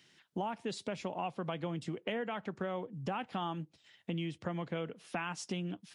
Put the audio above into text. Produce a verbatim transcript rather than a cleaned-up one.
Lock this special offer by going to air doctor pro dot com and use promo code fasting